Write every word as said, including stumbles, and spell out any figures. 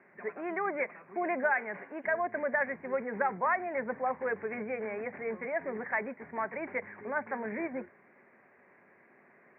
И люди хулиганят, и кого-то мы даже сегодня забанили за плохое поведение. Если интересно, заходите, смотрите, у нас там и жизнь...